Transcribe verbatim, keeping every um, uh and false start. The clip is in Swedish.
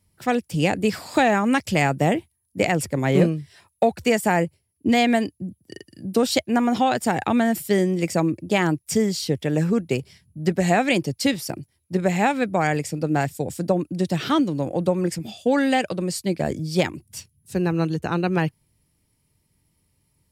kvalitet, det är sköna kläder, det älskar man ju. Mm. Och det är så här, nej men då, när man har ett så här, ja, men en fin liksom Gant t-shirt eller hoodie, du behöver inte tusen. Du behöver bara liksom de där få, för de, du tar hand om dem och de liksom håller och de är snygga jämt. För att nämna lite andra märken.